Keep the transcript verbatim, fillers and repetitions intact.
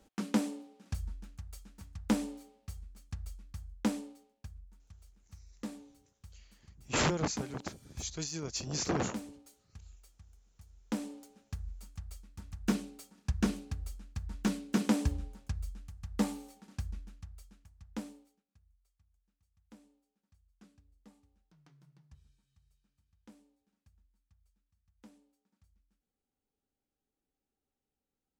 Еще раз салют. Что сделать? Я не слышу.